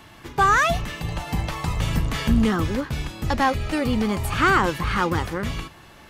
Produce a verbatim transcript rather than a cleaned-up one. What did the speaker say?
Bye? No. About thirty minutes have, however.